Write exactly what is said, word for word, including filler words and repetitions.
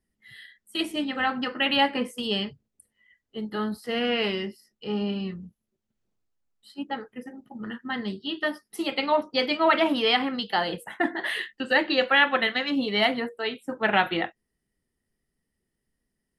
Sí, sí, yo creo, yo creería que sí, ¿eh? Entonces, eh, sí, también que sean como unas manillitas. Sí, ya tengo, ya tengo varias ideas en mi cabeza. Tú sabes que yo para ponerme mis ideas yo estoy súper rápida.